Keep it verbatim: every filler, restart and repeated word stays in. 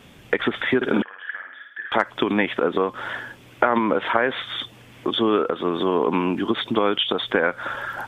existiert in Deutschland de facto nicht. Also ähm, es heißt so, also so im Juristendeutsch, dass der